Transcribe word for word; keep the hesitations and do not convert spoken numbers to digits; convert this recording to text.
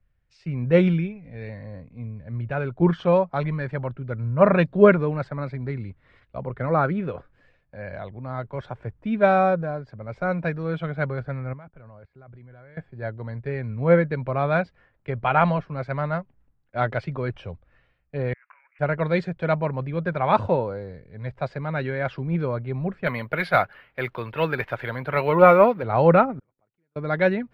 sin daily, eh, en, en mitad del curso. Alguien me decía por Twitter, no recuerdo una semana sin daily. Claro, porque no la ha habido. Eh, alguna cosa festiva, de Semana Santa y todo eso que se puede extender más, pero no, es la primera vez, ya comenté, en nueve temporadas que paramos una semana a casi cohecho. Eh, si recordáis, esto era por motivos de trabajo. Eh, en esta semana yo he asumido aquí en Murcia, mi empresa, el control del estacionamiento regulado, de la hora, de la calle,